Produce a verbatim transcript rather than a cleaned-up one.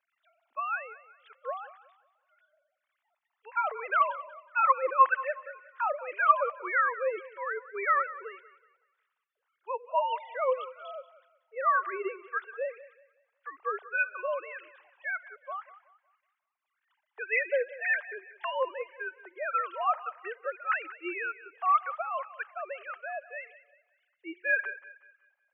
How do we know? How do we know the difference? How do we know if we are awake or if we are asleep? Well, Paul showed us in our reading for today from First Thessalonians chapter five. Because in this passage, Paul mixes together lots of different ideas to talk about the coming of that day. He says,